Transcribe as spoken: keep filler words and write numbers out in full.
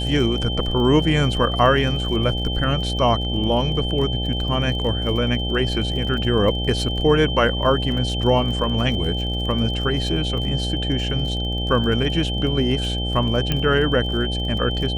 view that the Peruvians were Aryans who left the parent stock long before the Teutonic or Hellenic races entered Europe is supported by arguments drawn from language, from the traces of institutions, from religious beliefs, from legendary records and artistic